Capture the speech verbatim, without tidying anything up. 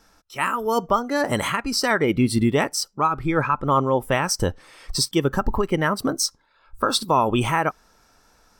Cowabunga and happy Saturday, dudes and dudettes. Rob here, hopping on real fast to just give a couple quick announcements. First of all, we had